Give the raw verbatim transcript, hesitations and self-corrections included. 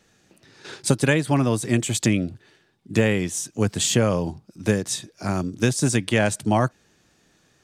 So today's one of those interesting days with the show that um, this is a guest, Mark